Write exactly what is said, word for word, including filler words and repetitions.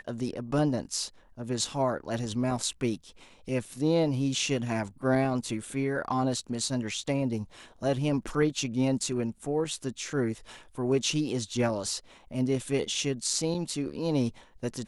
of the abundance of his heart let his mouth speak. If then he should have ground to fear honest misunderstanding, let him preach again to enforce the truth for which he is jealous. And if it should seem to any that the